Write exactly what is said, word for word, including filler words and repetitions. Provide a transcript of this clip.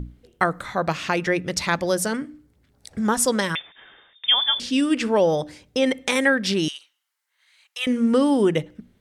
our carbohydrate metabolism. Muscle mass, huge role in energy, in mood,